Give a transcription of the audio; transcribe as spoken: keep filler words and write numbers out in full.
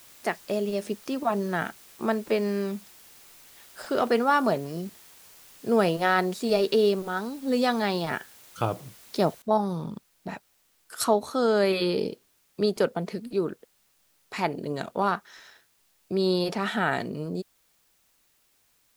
จาก Area ห้าสิบเอ็ด น่ะ มันเป็น คือเอาเป็นว่าเหมือนหน่วยงาน ซี ไอ เอ มั้งหรือยังไงอ่ะ ครับ เกี่ยวข้องแบบเขาเคยมีจดบันทึกอยู่แผ่นหนึ่งอะว่า มีทหาร